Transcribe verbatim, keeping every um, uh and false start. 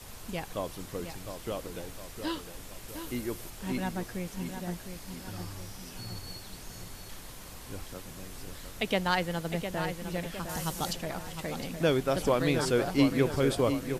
yeah. carbs and proteins yeah. throughout the day. Eat your. I haven't had my creatine today. Again, that is another myth. Again, that is another you don't myth. have to have that straight after training. No, that's, that's what I mean. So eat your post work.